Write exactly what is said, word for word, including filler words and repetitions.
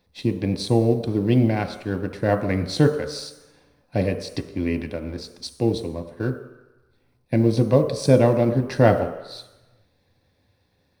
She had been sold to the ringmaster of a traveling circus. I had stipulated on this disposal of her, and was about to set out on her travels.